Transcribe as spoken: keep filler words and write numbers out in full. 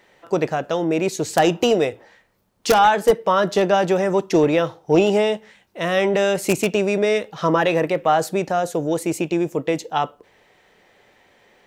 आपको दिखाता हूं मेरी सोसाइटी में चार से पांच जगह जो है वो चोरियां हुई हैं एंड सीसीटीवी में हमारे घर के पास भी था, सो वो सीसीटीवी फुटेज आप